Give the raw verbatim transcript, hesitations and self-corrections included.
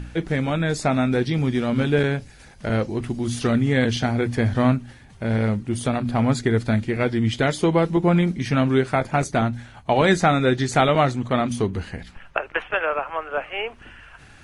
پیمان سنندجی مدیر عامل اتوبوسرانی شهر تهران دوستانم تماس گرفتن که قدری بیشتر صحبت بکنیم. ایشون هم روی خط هستن. آقای سنندجی سلام عرض میکنم، صبح بخیر. بسم الله الرحمن الرحیم.